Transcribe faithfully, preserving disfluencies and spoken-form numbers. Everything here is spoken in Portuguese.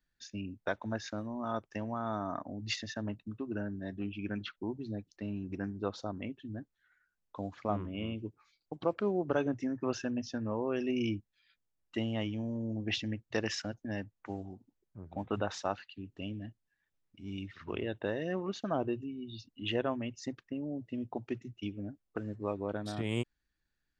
Sim, está começando a ter uma, um distanciamento muito grande, né, dos grandes clubes, né, que tem grandes orçamentos, né, como o Uhum. Flamengo. O próprio Bragantino que você mencionou, ele tem aí um investimento interessante, né, por Uhum. conta da S A F que ele tem, né, e foi Uhum. até revolucionário. Ele geralmente sempre tem um time competitivo, né, por exemplo, agora na, Sim.